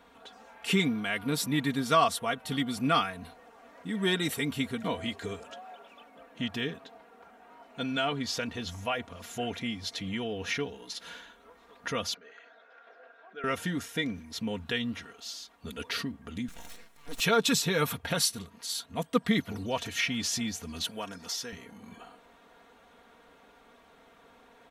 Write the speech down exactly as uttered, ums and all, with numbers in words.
King Magnus needed his ass wiped till he was nine. You really think he could? Oh, he could. He did. And now he's sent his Viper forties to your shores. Trust me, there are few things more dangerous than a true believer. The Church is here for pestilence, not the people. And what if she sees them as one and the same?